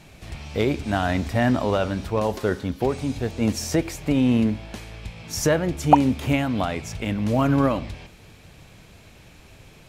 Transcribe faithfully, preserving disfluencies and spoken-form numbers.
eight, nine, ten, eleven, twelve, thirteen, fourteen, fifteen, sixteen, seventeen can lights in one room.